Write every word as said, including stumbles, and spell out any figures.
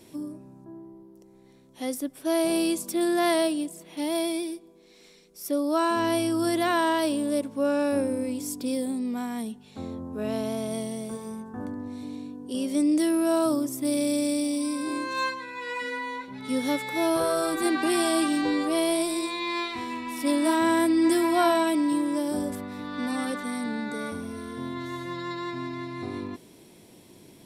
Has a place to lay its head, so why would I let worry steal my breath? Even the roses you have clothed in brilliant red, still I'm the one you love more than this.